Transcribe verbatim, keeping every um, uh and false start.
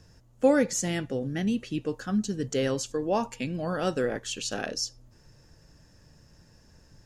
For example, many people come to the Dales for walking or other exercise.